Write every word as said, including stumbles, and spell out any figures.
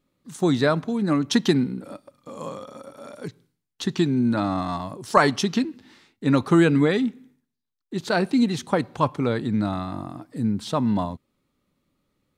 For example, you know, chicken, uh, chicken, uh, fried chicken in a Korean way. It's, I think it is quite popular in, uh, in some uh,